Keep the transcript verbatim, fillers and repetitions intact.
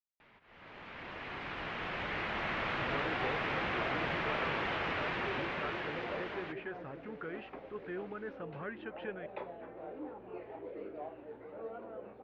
વિશે સાચું કહીશ તો તેઓ મને સંભાળી શકશે નહીં.